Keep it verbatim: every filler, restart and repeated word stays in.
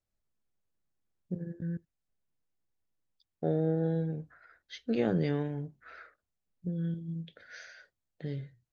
음, 어, 신기하네요. 음, 네.